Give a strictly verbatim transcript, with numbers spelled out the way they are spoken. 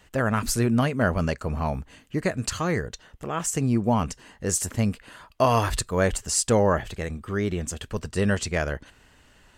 They're an absolute nightmare when they come home. You're getting tired. The last thing you want is to think, oh, I have to go out to the store, I have to get ingredients, I have to put the dinner together.